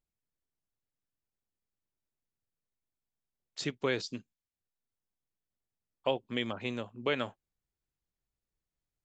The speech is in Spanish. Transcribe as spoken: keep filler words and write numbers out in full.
Sí, pues, oh, me imagino. Bueno.